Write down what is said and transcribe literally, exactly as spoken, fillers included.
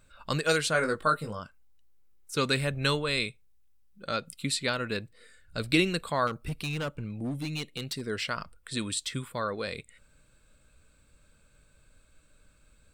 on the other side of their parking lot. So they had no way, uh, Q C Auto did, of getting the car and picking it up and moving it into their shop because it was too far away.